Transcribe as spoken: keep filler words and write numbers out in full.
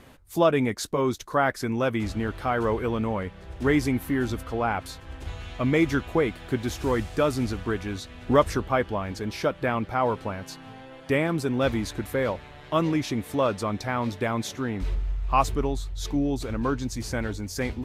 Flooding exposed cracks in levees near Cairo, Illinois, raising fears of collapse. A major quake could destroy dozens of bridges, rupture pipelines, and shut down power plants. Dams and levees could fail, unleashing floods on towns downstream. Hospitals, schools, and emergency centers in Saint